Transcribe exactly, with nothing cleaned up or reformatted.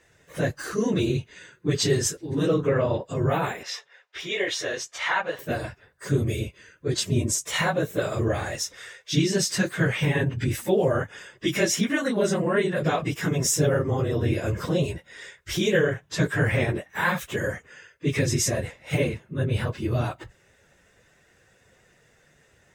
The kumi, which is little girl, arise. Peter says Tabitha kumi, which means Tabitha, arise. Jesus took her hand before because he really wasn't worried about becoming ceremonially unclean. Peter took her hand after because he said, hey, let me help you up.